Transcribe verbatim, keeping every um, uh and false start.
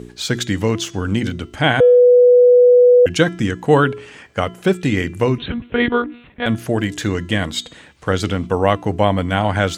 sixty votes were needed to pass. Reject the accord got fifty-eight votes in favor and forty-two against. President Barack Obama now has